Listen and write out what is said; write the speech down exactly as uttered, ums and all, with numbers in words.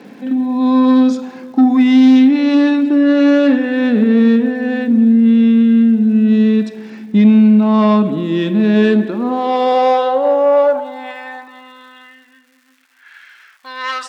qui venit in nomine Domini.